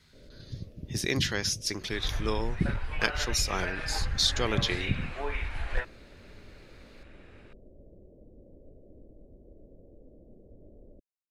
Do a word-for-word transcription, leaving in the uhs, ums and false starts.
His interests included law, natural science, astrology,